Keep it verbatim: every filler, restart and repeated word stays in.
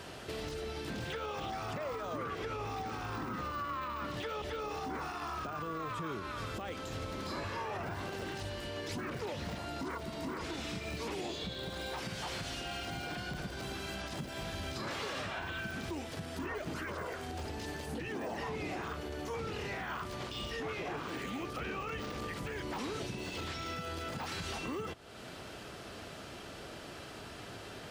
Battle two. Fight!